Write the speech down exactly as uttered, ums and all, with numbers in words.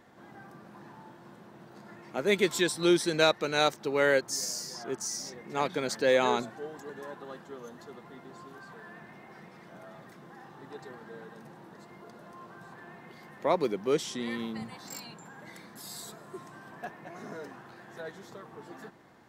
I think it's just loosened up enough to where it's it's not going to stay on. There's holes where they had to like drill into the P V C, so uh, it gets over there, then it's good. Probably the bushing. So I just start pushing.